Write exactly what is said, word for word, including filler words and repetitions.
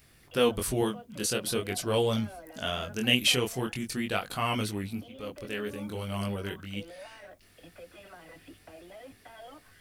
Though before this episode gets rolling, uh, the Nate Show four two three dot com is where you can keep up with everything going on, whether it be